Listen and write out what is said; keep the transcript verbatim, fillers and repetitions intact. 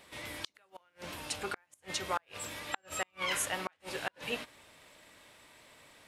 to go on, to progress and to write other things and write things with other people.